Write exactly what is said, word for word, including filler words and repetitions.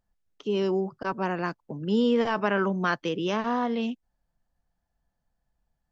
que busca para la comida, para los materiales.